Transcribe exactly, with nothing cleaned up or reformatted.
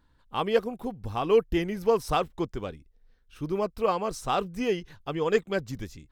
আমি এখন খুব ভালো টেনিস বল সার্ভ করতে পারি। শুধুমাত্র আমার সার্ভ দিয়েই আমি অনেক ম্যাচ জিতেছি।